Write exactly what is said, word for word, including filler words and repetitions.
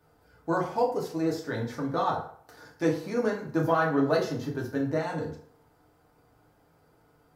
We're hopelessly estranged from God. The human-divine relationship has been damaged.